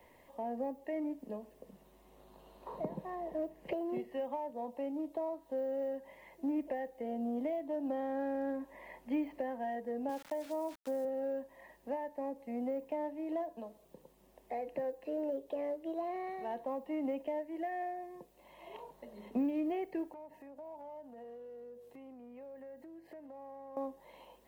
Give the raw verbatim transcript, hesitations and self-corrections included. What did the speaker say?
En pénitence. Tu seras en pénitence, ni pâté ni lait de main, disparaît de ma présence, va-t'en tu n'es qu'un vilain. Non. Va-t'en tu n'es qu'un vilain. Va-t'en tu n'es qu'un vilain. Miné tout confus ronronne, puis miaule doucement.